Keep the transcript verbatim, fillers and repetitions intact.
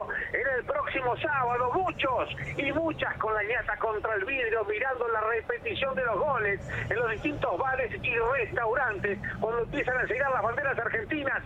en el próximo sábado, muchos y muchas con la ñata contra el vidrio, mirando la repetición de los goles en los distintos bares y restaurantes cuando empiezan a llegar las banderas argentinas.